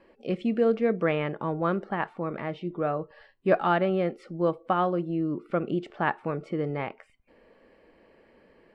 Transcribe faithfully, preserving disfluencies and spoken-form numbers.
If you build your brand on one platform as you grow, your audience will follow you from each platform to the next.